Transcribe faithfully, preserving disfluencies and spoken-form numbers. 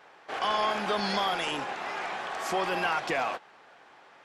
On the money for the knockout.